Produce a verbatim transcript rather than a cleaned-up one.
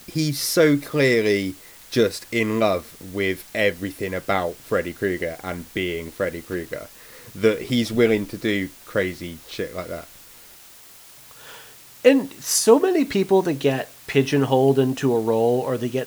he's so clearly just in love with everything about Freddy Krueger and being Freddy Krueger, that he's willing to do crazy shit like that. And so many people that get pigeonholed into a role, or they get